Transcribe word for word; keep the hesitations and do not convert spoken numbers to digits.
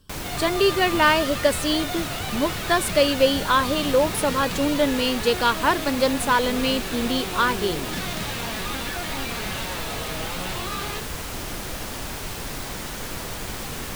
चंडीगढ़ लाइ हिक सीट मुख़्तस कई वेई आहे लोकसभा चूंडुनि में जेका हर पंजनि सालनि में थींदी आहे।